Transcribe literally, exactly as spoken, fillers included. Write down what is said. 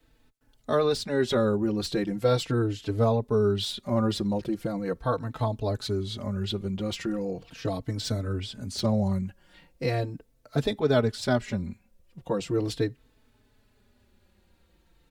Our listeners are real estate investors, developers, owners of multifamily apartment complexes, owners of industrial shopping centers, and so on. And I think without exception, of course, real estate